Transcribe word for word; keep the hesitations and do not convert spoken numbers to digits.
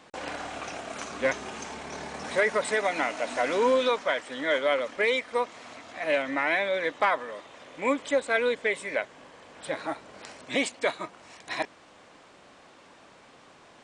Ya. Soy José Bonata, saludo para el señor Eduardo Freijo, el hermano de Pablo. Mucho salud y felicidad. Chao. Listo.